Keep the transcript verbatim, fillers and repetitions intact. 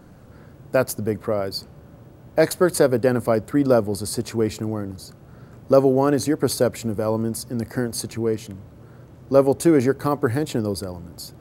That's the big prize. Experts have identified three levels of situation awareness. Level one is your perception of elements in the current situation. Level two is your comprehension of those elements.